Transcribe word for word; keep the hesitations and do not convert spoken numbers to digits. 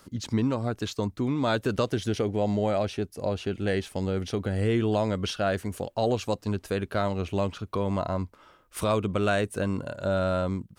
iets minder hard is dan toen. Maar het, dat is dus ook wel mooi als je het, als je het leest. Van, het is ook een hele lange beschrijving van alles wat in de Tweede Kamer is langsgekomen aan fraudebeleid. En uh,